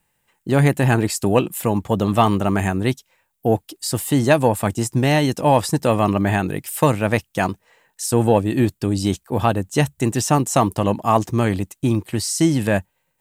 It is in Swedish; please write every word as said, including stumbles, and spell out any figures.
Jag heter Henrik Ståhl från podden Vandra med Henrik och Sofia var faktiskt med i ett avsnitt av Vandra med Henrik förra veckan. Så var vi ute och gick och hade ett jätteintressant samtal om allt möjligt inklusive